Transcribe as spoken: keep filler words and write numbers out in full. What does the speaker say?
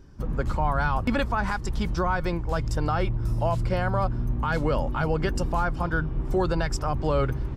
the car out. Even if I have to keep driving like tonight off camera, I will. I will get to five hundred for the next upload.